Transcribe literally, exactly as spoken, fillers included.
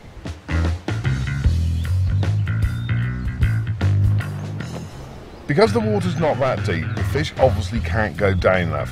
Because the water's not that deep, the fish obviously can't go down that